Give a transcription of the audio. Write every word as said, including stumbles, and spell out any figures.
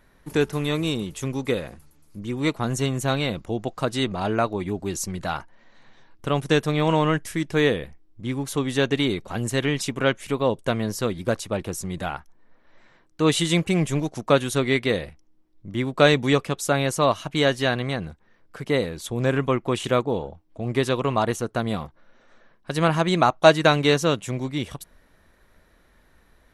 대통령이 중국에 미국의 관세 인상에 보복하지 말라고 요구했습니다. 트럼프 대통령은 오늘 트위터에 미국 소비자들이 관세를 지불할 필요가 없다면서 이같이 밝혔습니다. 또 시진핑 중국 국가주석에게 미국과의 무역 협상에서 합의하지 않으면 크게 손해를 볼 것이라고 공개적으로 말했었다며, 하지만 합의 막바지 단계에서 중국이 협